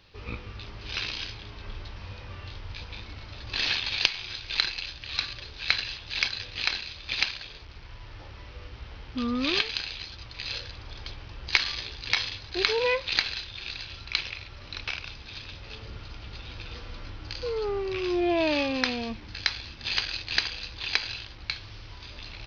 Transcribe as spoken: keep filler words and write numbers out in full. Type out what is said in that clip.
Hmm? Sige na. Hmm.